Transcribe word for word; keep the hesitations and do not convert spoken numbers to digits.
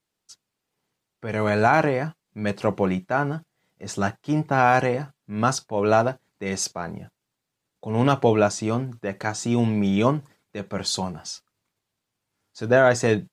pero el área metropolitana es la quinta área más poblada de España, con una población de casi un millón de personas. So there I said